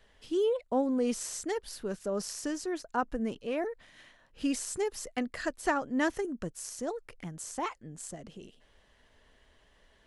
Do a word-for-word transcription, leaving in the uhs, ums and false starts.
He only snips with those scissors up in the air. He snips and cuts out nothing but silk and satin, said he.